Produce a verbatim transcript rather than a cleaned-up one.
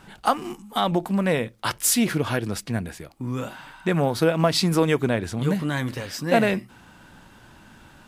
あんま僕もね熱い風呂入るの好きなんですよ。うわでもそれはあんまり心臓に良くないですもんね。良くないみたいですね。だからね